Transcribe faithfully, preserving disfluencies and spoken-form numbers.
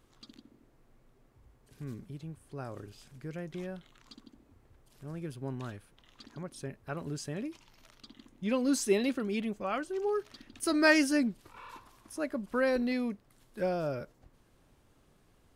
Hmm, eating flowers. Good idea? It only gives one life. How much san- I don't lose sanity? You don't lose sanity from eating flowers anymore? It's amazing! It's like a brand new, uh...